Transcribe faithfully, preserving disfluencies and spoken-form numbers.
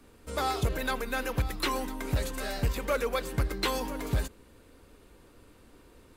Jumping on me, nothing with the crew. Hit your brother, watch with the boo.